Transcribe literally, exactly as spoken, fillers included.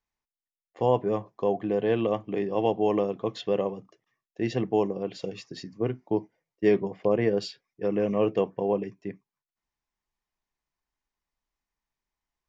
Fabio Quagliarella lõi avapoolajal kaks väravat, teisel poolajal sahistasid võrku Diego Farias ja Leonardo Pavoletti.